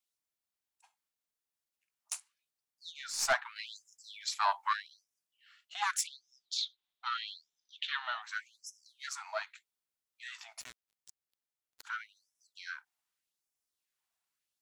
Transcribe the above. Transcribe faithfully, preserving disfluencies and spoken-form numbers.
He used secondly, he used Philip Martin. He had some, I mean, you can't remember exactly, he wasn't like anything too kind of, yeah.